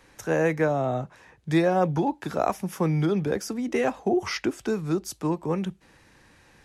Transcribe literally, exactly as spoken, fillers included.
Träger der Burggrafen von Nürnberg sowie der Hochstifte Würzburg und